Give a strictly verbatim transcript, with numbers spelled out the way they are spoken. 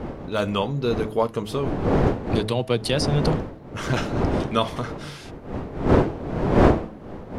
la norme de, de croître comme ça. Ou... De ton podcast, admettons? Non.